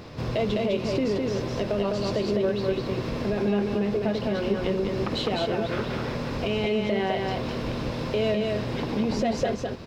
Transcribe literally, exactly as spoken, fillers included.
educate students at Valdosta State University about McIntosh County and, and shouters, and that if you say something